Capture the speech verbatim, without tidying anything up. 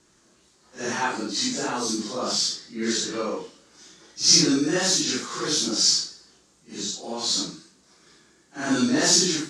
that happened two thousand plus years ago. You see, the message of Christmas is awesome. And the message of